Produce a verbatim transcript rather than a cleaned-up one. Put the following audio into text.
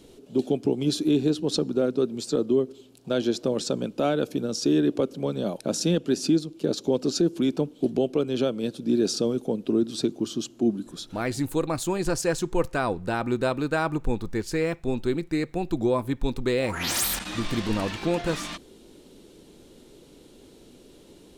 do compromisso e responsabilidade do administrador na gestão orçamentária, financeira e patrimonial. Assim, é preciso que as contas reflitam o bom planejamento, direção e controle dos recursos públicos. Mais informações, acesse o portal w w w ponto t c e ponto m t ponto gov ponto b r. Do Tribunal de Contas,